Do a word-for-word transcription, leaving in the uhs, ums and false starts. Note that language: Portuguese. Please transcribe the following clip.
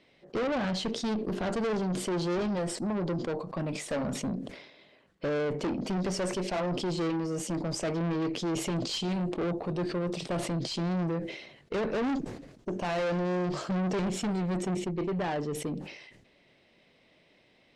Eu acho que o fato de a gente ser gêmeas muda um pouco a conexão, assim. É, tem, tem pessoas que falam que gêmeos, assim, conseguem meio que sentir um pouco do que o outro tá sentindo. Eu, eu não, tá, eu não, não tenho esse nível de sensibilidade, assim.